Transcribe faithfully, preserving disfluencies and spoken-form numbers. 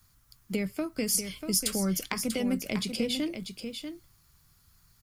Their focus, Their focus is towards is academic towards education, academic education